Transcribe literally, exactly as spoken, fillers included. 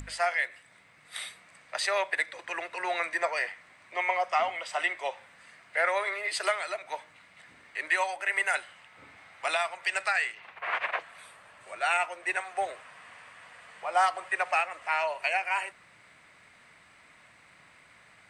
sa akin. Kasi oh, pinagtutulong-tulungan din ako eh ng mga taong nasaling ko. Pero yung isa lang alam ko, hindi ako kriminal. Wala akong pinatay. Wala akong dinambong. Wala akong tinapangan tao. Kaya kahit